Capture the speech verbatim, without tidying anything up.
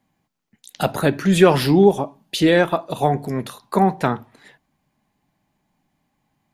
Après plusieurs jours, Pierre rencontre Quentin.